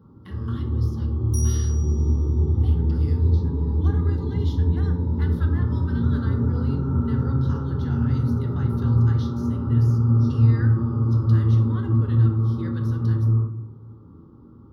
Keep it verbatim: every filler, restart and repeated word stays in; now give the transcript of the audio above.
And I was like, wow, thank you. What a revelation, yeah. And from that moment on, I really never apologized if I felt I should sing this here. Sometimes you want to put it up here, but sometimes